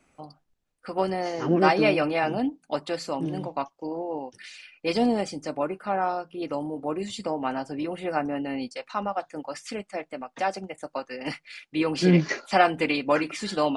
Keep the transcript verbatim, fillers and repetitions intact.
어, 그거는 나이의 아무래도, 음, 영향은 어쩔 수 없는 것 음, 같고, 예전에는 진짜 머리카락이 너무, 머리숱이 너무 많아서 미용실 가면은 이제 파마 같은 거 스트레이트 할 때 막 짜증 냈었거든. 미용실 음, 사람들이 머리숱이 너무